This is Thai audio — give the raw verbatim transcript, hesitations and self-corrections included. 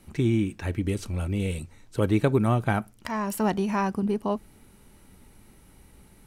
ที่ไทย พี บี เอส ของเรานี่เองสวัสดีครับคุณอ้อครับค่ะสวัสดีค่ะคุณพิภพ